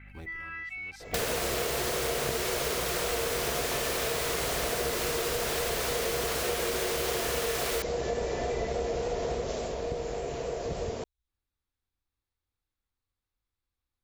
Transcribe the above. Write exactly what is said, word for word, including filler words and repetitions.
yapmayı planlıyorsun? Nasıl?